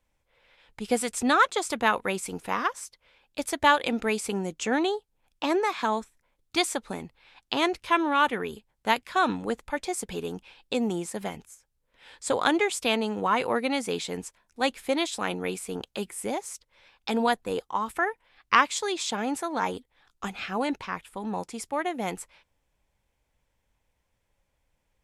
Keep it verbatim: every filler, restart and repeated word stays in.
Because it's not just about racing fast, it's about embracing the journey and the health, discipline, and camaraderie that come with participating in these events. So understanding why organizations like Finish Line Racing exist and what they offer actually shines a light on how impactful multisport events